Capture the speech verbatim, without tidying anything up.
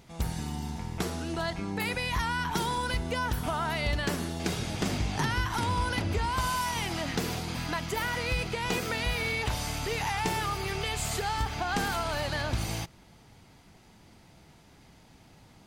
But baby, I own a gun. I own a gun. My daddy gave me the ammunition.